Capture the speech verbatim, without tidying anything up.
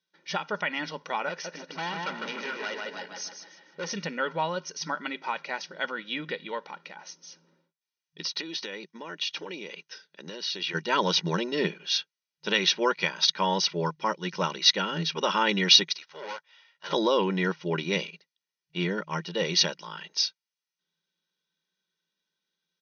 Shop for financial products and plan from major life events. Listen to NerdWallet's Smart Money Podcast wherever you get your podcasts. It's Tuesday, March twenty-eighth, and this is your Dallas Morning News. Today's forecast calls for partly cloudy skies with a high near sixty-four and a low near forty-eight. Here are today's headlines.